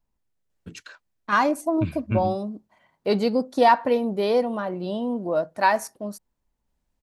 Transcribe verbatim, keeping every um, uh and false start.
Ah, isso é muito bom. Eu digo que aprender uma língua traz